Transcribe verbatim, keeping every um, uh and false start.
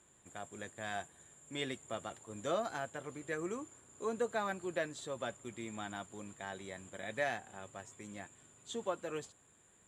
Kapulaga milik Bapak Gonto. uh, Terlebih dahulu untuk kawanku dan sobatku dimanapun kalian berada, uh, pastinya support terus